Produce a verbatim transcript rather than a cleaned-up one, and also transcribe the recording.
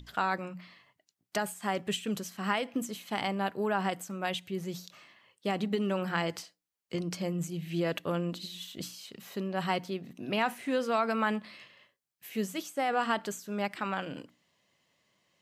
tragen, dass halt bestimmtes Verhalten sich verändert oder halt zum Beispiel sich ja die Bindung halt intensiviert. Und ich, ich finde halt, je mehr Fürsorge man für sich selber hat, desto mehr kann man